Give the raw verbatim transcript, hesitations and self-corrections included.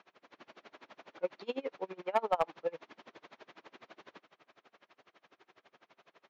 Какие у меня лампы?